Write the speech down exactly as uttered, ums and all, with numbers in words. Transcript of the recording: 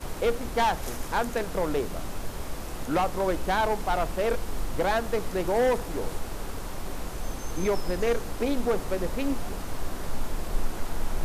eficaces ante el problema, lo aprovecharon para hacer grandes negocios y obtener pingües beneficios.